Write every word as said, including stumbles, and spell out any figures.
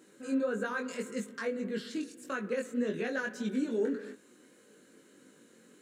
Ich kann Ihnen nur sagen, es ist eine geschichtsvergessene Relativierung.